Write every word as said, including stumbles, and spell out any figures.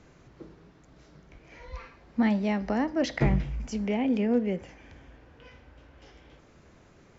моя бабушка тебя любит